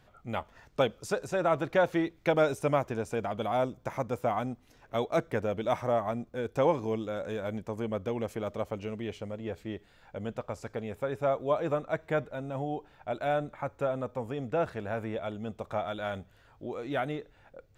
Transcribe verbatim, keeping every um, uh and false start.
نعم. طيب سيد عبد الكافي، كما استمعت إلى السيد عبد العال تحدث عن أو أكد بالأحرى عن توغل يعني تنظيم الدولة في الأطراف الجنوبية الشمالية في المنطقة السكنية الثالثة، وأيضا أكد أنه الآن حتى أن التنظيم داخل هذه المنطقة الآن. يعني